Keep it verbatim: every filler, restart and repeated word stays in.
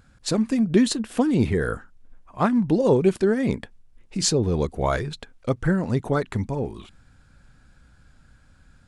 "Something deuced funny here. I'm blowed if there ain't," he soliloquized, apparently quite composed.